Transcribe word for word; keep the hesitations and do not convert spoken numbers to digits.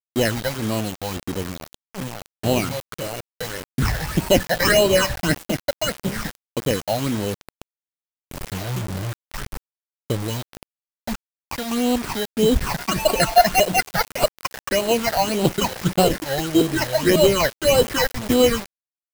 Yeah, that's a normal voice. He doesn't have horn. Okay, Almond Wolf. Come on, Chicky. That wasn't Almond Wolf. You're doing like, do it.